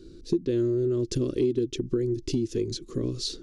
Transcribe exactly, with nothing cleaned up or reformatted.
Sit down and I'll tell Ada to bring the tea things across.